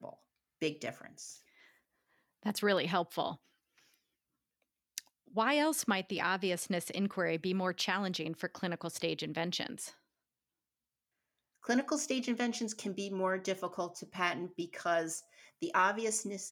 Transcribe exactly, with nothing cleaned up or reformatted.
Big difference. That's really helpful. Why else might the obviousness inquiry be more challenging for clinical stage inventions? Clinical stage inventions can be more difficult to patent because the obviousness